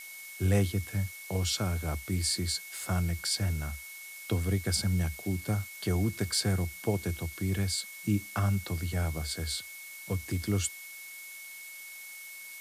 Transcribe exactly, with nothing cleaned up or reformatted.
Λέγεται όσα αγαπήσεις θα είναι ξένα. Το βρήκα σε μια κούτα και ούτε ξέρω πότε το πήρες ή αν το διάβασες. Ο τίτλος